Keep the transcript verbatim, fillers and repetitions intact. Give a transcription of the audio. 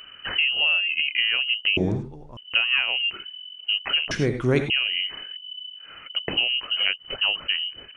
To a great